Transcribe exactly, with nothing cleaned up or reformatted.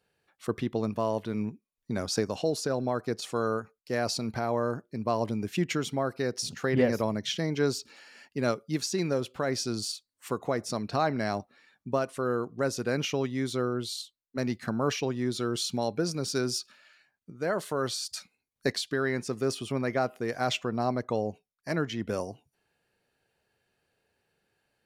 for people involved in, you know, say the wholesale markets for gas and power, involved in the futures markets, trading yes. it on exchanges. You know, you've seen those prices for quite some time now, but for residential users, many commercial users, small businesses, their first experience of this was when they got the astronomical energy bill.